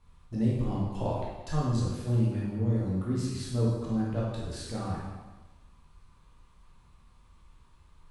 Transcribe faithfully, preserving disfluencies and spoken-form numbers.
The napalm caught. Tongues of flame and roiling, greasy smoke climbed up to the sky.